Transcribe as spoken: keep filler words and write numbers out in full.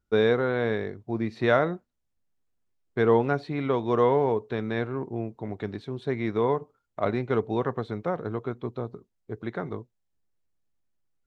poder eh, judicial, pero aún así logró tener un, como quien dice, un seguidor, alguien que lo pudo representar. Es lo que tú estás explicando.